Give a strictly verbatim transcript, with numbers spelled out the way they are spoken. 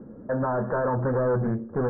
I'm not, I don't think I would be too